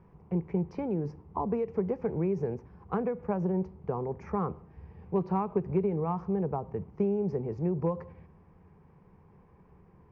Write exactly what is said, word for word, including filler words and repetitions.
and continues, albeit for different reasons, under President Donald Trump. We'll talk with Gideon Rachman about the themes in his new book,